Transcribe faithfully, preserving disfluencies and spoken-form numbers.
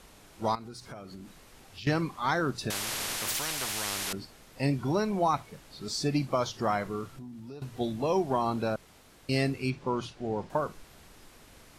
Rhonda's cousin, Jim Ireton, a friend of Rhonda's, and Glenn Watkins, a city bus driver who lived below Rhonda in a first-floor apartment.